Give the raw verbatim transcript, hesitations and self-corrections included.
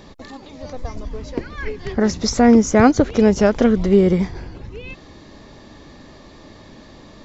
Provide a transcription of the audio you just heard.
расписание сеансов в кинотеатрах двери